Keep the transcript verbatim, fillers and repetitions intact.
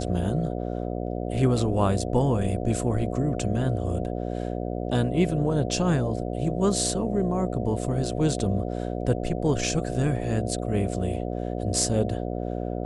man. He was a wise boy before he grew to manhood, and even when a child, he was so remarkable for his wisdom that people shook their heads gravely and said,